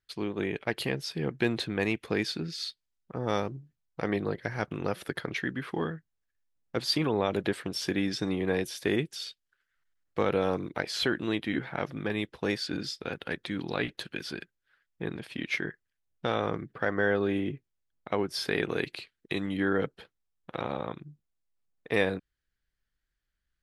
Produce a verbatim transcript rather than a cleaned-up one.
Absolutely. I can't say I've been to many places. Um, I mean, like I haven't left the country before. I've seen a lot of different cities in the United States, but um, I certainly do have many places that I do like to visit in the future. Um, primarily, I would say like in Europe, um, and